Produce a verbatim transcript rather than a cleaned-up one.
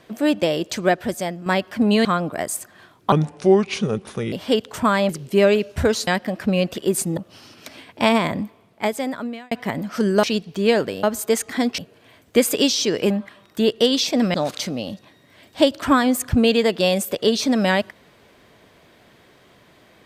every day to represent my community Congress. Unfortunately, hate crime is very personal. American community is not. And as an American who loves it dearly, loves this country, this issue is the Asian American to me. Hate crimes committed against the Asian American